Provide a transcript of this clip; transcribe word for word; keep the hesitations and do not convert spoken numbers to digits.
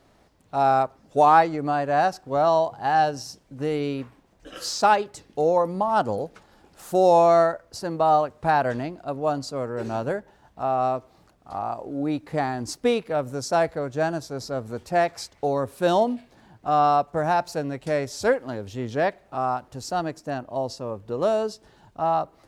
Uh, why, you might ask? Well, as the site or model for symbolic patterning of one sort or another, uh, uh, we can speak of the psychogenesis of the text or film, uh, perhaps in the case certainly of Žižek, uh, to some extent also of Deleuze, uh,